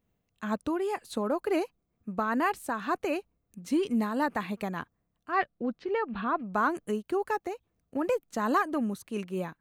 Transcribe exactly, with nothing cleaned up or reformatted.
ᱟᱛᱳ ᱨᱮᱭᱟᱜ ᱥᱚᱲᱚᱠ ᱨᱮ ᱵᱟᱱᱟᱨ ᱥᱟᱦᱟᱛᱮ ᱡᱷᱤᱡ ᱱᱟᱞᱟ ᱛᱟᱦᱮᱸ ᱠᱟᱱᱟ, ᱟᱨ ᱩᱪᱷᱞᱟᱹ ᱵᱷᱟᱵ ᱵᱟᱝ ᱟᱹᱭᱠᱟᱹᱣ ᱠᱟᱛᱮ ᱚᱸᱰᱮ ᱪᱟᱞᱟᱜ ᱫᱚ ᱢᱩᱥᱠᱤᱞ ᱜᱮᱭᱟ ᱾